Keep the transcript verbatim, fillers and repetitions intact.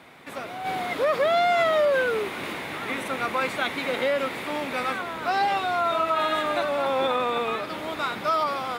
Uhul! Isso, a bola está aqui, guerreiro, sunga, nós... Oh! Todo mundo andou!